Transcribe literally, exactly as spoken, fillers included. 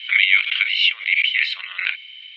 La meilleure tradition des pièces, on en a